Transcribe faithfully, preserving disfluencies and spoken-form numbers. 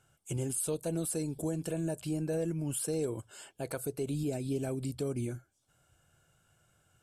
En el sótano se encuentran la tienda del museo, la cafetería y el auditorio.